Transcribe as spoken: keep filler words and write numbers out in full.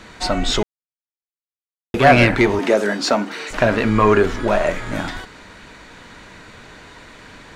some sort of bringing people together in some kind of emotive way. Yeah.